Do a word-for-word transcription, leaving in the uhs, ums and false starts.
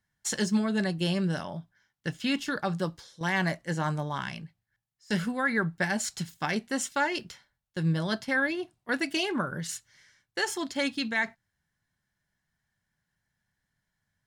This is more than a game, though. The future of the planet is on the line. So who are your best to fight this fight? The military or the gamers? This will take you back